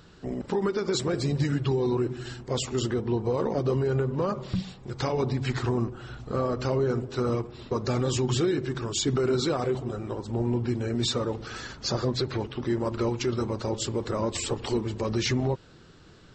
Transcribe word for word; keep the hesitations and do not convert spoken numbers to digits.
უფრო მეტად ეს მაინც ინდივიდუალური პასუხისმგებლობაა, რომ ადამიანებმა თავად იფიქრონ თავიანთ დანაზოგზე, იფიქრონ სიბერეზე, არ იყვნენ რაღაც მომნოდინე იმისა, რომ სახელმწიფო თუ კი მათ გაუჭირდებათ აუცილებლად რაღაც უსაფრთხოების ბადეში მოვა.